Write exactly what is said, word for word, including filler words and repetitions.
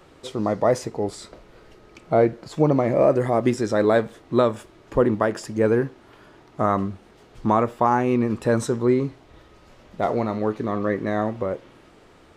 For my bicycles, I, it's one of my other hobbies is I love, love putting bikes together, um, modifying intensively. That one I'm working on right now, but